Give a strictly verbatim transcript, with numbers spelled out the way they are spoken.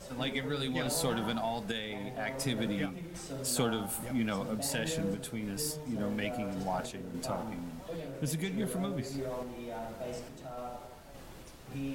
Like it really was sort of an all-day activity, yeah. sort of, you know, obsession between us, you know, making and watching and talking. It was a good year for movies.